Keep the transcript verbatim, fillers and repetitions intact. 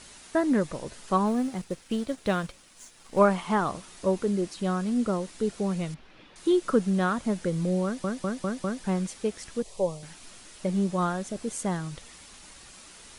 thunderbolt fallen at the feet of Dantes, or hell opened its yawning gulf before him, he could not have been more or, or, or, or transfixed with horror than he was at the sound